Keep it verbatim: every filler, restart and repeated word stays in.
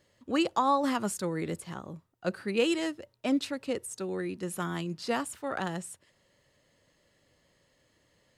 We all have a story to tell, a creative, intricate story designed just for us